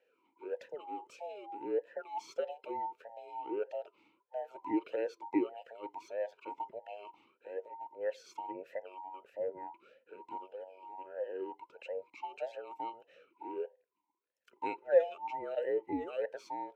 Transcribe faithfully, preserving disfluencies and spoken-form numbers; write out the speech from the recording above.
twenty eighteen, pretty steady going for me, and never forecast to do anything with this ass critical now, and we're sustainable for me moving forward, and getting any potential changes or anything, yeah. But, well, enjoy every episode.